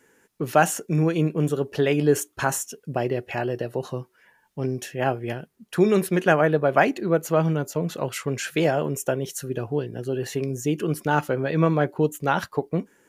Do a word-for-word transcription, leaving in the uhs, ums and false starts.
was nur in unsere Playlist passt bei der Perle der Woche. Und ja, wir tun uns mittlerweile bei weit über zweihundert Songs auch schon schwer, uns da nicht zu wiederholen. Also deswegen seht uns nach, wenn wir immer mal kurz nachgucken.